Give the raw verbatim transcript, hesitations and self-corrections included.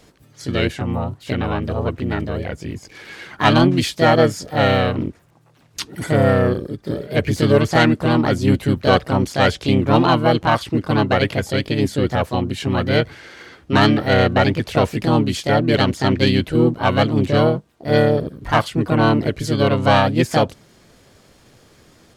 صدای شما شنونده ها و بیننده های عزیز. الان بیشتر از اپیزود رو سعی میکنم از یوتیوب دات کام اسلش کینگرام اول پخش میکنم برای کسایی که این سوء تفاهم پیش اومده. من برای اینکه ترافیکم بیشتر بیارم سمت یوتیوب اول اونجا پخش میکنم اپیزودا رو و یه ساب